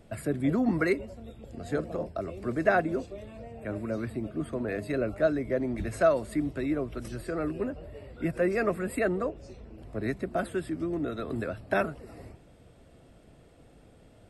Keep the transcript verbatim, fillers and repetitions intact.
la servidumbre, ¿no es cierto?, a los propietarios, que algunas veces incluso me decía el alcalde que han ingresado sin pedir autorización alguna, y estarían ofreciendo por este paso de ciclovía donde va a estar